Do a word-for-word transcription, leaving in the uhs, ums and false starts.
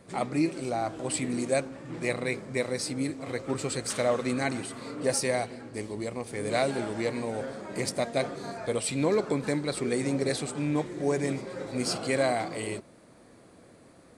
abrir la posibilidad de, re, de recibir recursos extraordinarios, ya sea del gobierno federal, del gobierno estatal, pero si no lo contempla su ley de ingresos, no pueden ni siquiera... Eh,